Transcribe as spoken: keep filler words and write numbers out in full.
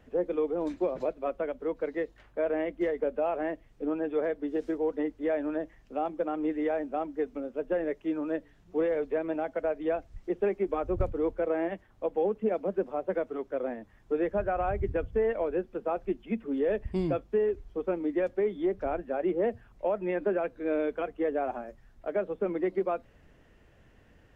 के लोग हैं उनको अभद्र भाषा का प्रयोग करके कह रहे हैं कि गद्दार हैं, इन्होंने जो है बीजेपी को वोट नहीं किया, इन्होंने राम का नाम नहीं लिया, राम के सच्चा नहीं रखी, इन्होंने पूरे अयोध्या में नाक कटा दिया, इस तरह की बातों का प्रयोग कर रहे हैं और बहुत ही अभद्र भाषा का प्रयोग कर रहे हैं। तो देखा जा रहा है कि जब से अवधेश प्रसाद की जीत हुई है तब से सोशल मीडिया पे ये कार्य जारी है और निरंतर कार्य किया जा रहा है। अगर सोशल मीडिया की बात